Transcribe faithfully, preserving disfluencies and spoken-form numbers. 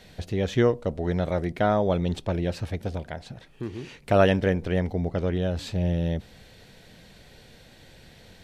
Investigació que puguin erradicar o almenys pal·liar els efectes del càncer. Uh-huh. Cada any traiem convocatòries... Eh,